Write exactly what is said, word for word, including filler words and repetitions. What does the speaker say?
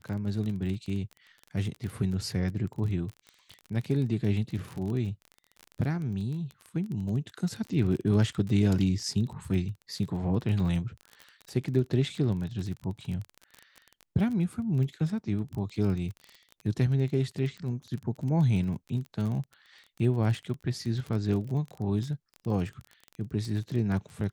cá, mas eu lembrei que a gente foi no Cedro e correu. Naquele dia que a gente foi, pra mim, foi muito cansativo. Eu acho que eu dei ali cinco, foi cinco voltas, não lembro. Sei que deu três quilômetros e pouquinho. Pra mim foi muito cansativo, pô, aquilo ali. Eu terminei aqueles três quilômetros e pouco morrendo. Então, eu acho que eu preciso fazer alguma coisa. Lógico, eu preciso treinar com frequência.